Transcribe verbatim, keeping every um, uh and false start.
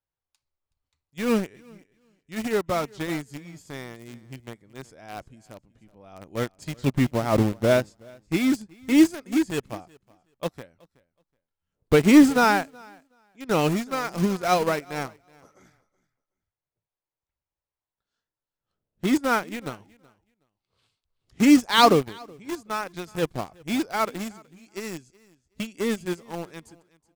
You you hear about Jay-Z saying he, he's making this app, he's helping people out, learn, teaching people how to invest. He's he's he's hip hop, okay, but he's not. You know, he's not who's out right now. He's not. You know, he's out of it. He's not just hip hop. He's out. Of, he's he is he is his own entity.